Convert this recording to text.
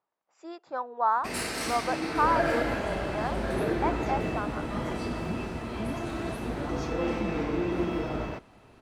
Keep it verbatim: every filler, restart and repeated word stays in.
See Tiong-Wah, Robert Carr Woods Senior, S S Sarma.